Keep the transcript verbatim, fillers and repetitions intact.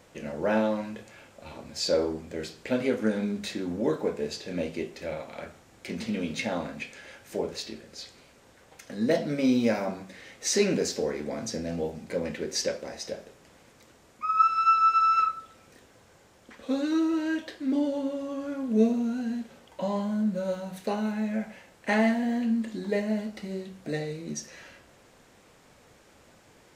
you know, round. Um, so there's plenty of room to work with this to make it uh, a continuing challenge for the students. Let me um, sing this for you once, and then we'll go into it step by step. Put more wood on the fire and let it blaze.